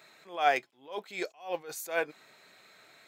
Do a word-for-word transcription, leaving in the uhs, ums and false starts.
like Loki all of a sudden